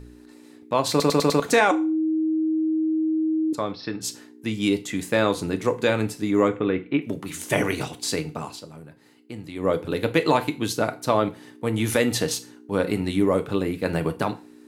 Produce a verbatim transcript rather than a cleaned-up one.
Barcelona time since the year two thousand. They dropped down into the Europa League. It will be very odd seeing Barcelona in the Europa League, a bit like it was that time when Juventus were in the Europa League and they were dumped